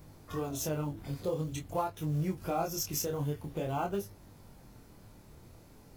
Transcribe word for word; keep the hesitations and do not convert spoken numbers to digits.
serão em torno de quatro mil casas que serão recuperadas.